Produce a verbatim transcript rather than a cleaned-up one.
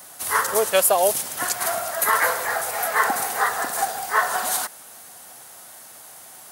Gut, hörst du auf?